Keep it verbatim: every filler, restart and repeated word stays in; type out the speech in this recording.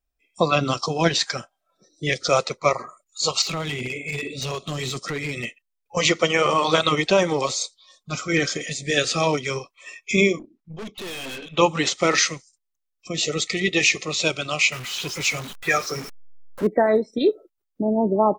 Олена Ковальська, яка тепер з Австралії і заодно із України. Отже, пані Олено, вітаємо вас на хвилях ес бі ес Аудіо. І будьте добрі спершу. Ось розкажіть дещо про себе нашим слухачам. Дякую. Вітаю всіх. Мене звати